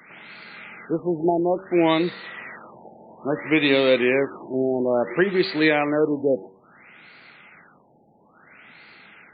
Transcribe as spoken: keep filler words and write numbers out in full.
This is my next one, next video that is, and uh, previously I noted that